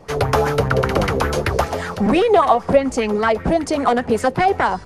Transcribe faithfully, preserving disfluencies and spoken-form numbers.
We know of printing like printing on a piece of paper.